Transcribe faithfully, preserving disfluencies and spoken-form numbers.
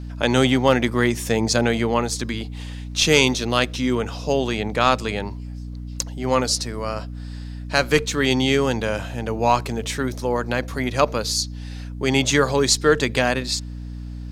I know you want to do great things. I know you want us to be changed and like you and holy and godly, and you want us to uh, have victory in you and uh, and to walk in the truth, Lord. And I pray you'd help us. We need your Holy Spirit to guide us.